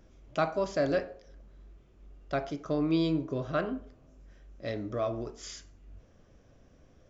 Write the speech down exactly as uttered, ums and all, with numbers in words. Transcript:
Taco Salad Takikomi Gohan and Bratwurst